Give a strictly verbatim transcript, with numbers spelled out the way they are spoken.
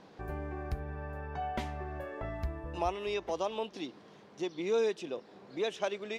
মাননীয় প্রধানমন্ত্রী যে বিয়ে হয়েছিল, বিয়ের শাড়িগুলি